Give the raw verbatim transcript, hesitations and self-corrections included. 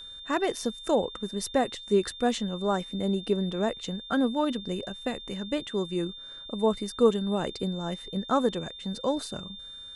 Habits of thought with respect to the expression of life in any given direction unavoidably affect the habitual view of what is good and right in life in other directions also.